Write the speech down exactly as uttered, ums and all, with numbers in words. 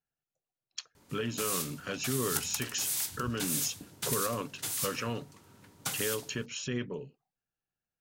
Blazon, azure, six ermines, courant, argent, tail-tip sable.